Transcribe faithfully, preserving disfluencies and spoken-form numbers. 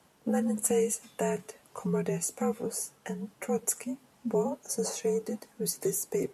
Lenin says that comrades Parvus and Trotsky were associated with this paper.